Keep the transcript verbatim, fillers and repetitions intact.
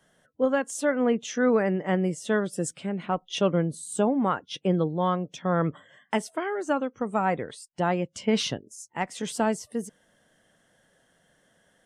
Well, that's certainly true, and, and these services can help children so much in the long term. As far as other providers, dietitians, exercise physicians,